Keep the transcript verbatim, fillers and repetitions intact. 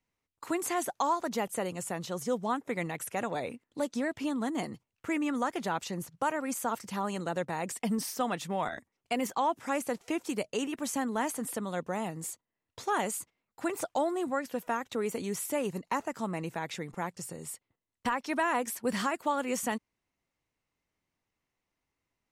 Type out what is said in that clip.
Quince has all the jet-setting essentials you'll want for your next getaway, like European linen, premium luggage options, buttery soft Italian leather bags, and so much more. And is all priced at fifty to eighty percent less than similar brands. Plus, Quince only works with factories that use safe and ethical manufacturing practices. Pack your bags with high-quality essentials.